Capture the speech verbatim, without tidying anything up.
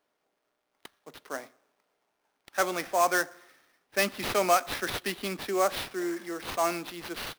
Let's pray. Heavenly Father, thank you so much for speaking to us through your Son, Jesus